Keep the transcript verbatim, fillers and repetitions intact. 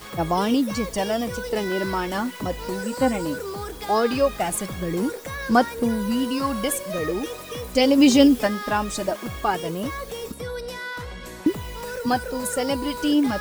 ವಾಣಿಜ್ಯ ಚಲನಚಿತ್ರ ನಿರ್ಮಾಣ ಮತ್ತು ವಿತರಣೆ, ಆಡಿಯೋ ಕ್ಯಾಸೆಟ್ಗಳು ಮತ್ತು ವಿಡಿಯೋ ಡಿಸ್ಕ್ಗಳು, ಟೆಲಿವಿಷನ್ ತಂತ್ರಾಂಶದ ಉತ್ಪಾದನೆ ಮತ್ತು ಸೆಲೆಬ್ರಿಟಿ